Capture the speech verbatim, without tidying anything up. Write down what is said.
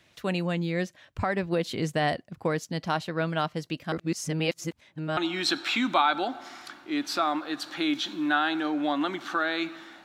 twenty-one years, part of which is that, of course, Natasha Romanoff has become... I'm going to use a Pew Bible. It's, um, it's page nine oh one. Let me pray,